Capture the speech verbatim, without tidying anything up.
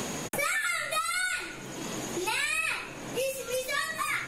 Sağdan ne? İsmi sana.